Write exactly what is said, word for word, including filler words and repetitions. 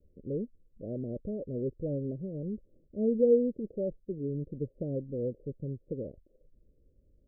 Me, while my partner was playing the hand, I rose and crossed the room to the sideboard for some cigarettes.